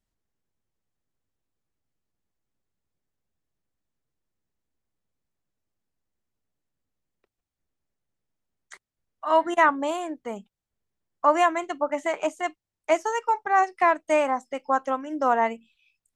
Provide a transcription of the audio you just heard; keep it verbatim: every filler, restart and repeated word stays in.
Obviamente, obviamente, porque ese, ese, eso de comprar carteras de cuatro mil dólares